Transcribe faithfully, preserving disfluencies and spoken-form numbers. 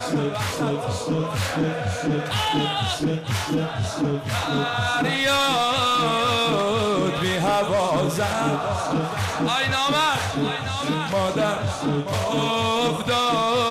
فریاد بی هوا زد آی نامرد مادر افتاد